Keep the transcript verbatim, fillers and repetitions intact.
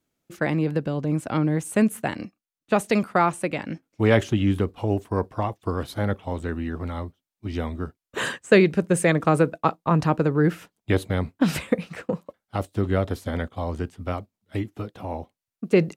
for any of the building's owners since then. Justin Cross again. We actually used a pole for a prop for a Santa Claus every year when I was younger. So you'd put the Santa Claus at, uh, on top of the roof? Yes, ma'am. Very cool. I've still got the Santa Claus. It's about eight foot tall. Did